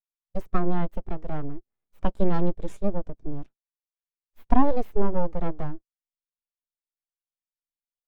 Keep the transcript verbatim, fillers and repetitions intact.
исполняя те программы, с какими они пришли в этот мир. Строились новые города.